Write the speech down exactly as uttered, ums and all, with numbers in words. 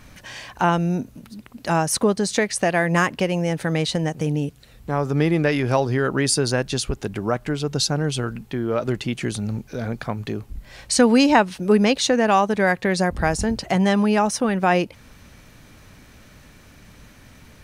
um, uh, school districts that are not getting the information that they need. Now, the meeting that you held here at R I S A, is that just with the directors of the centers, or do other teachers and uh, come too? So we have we make sure that all the directors are present, and then we also invite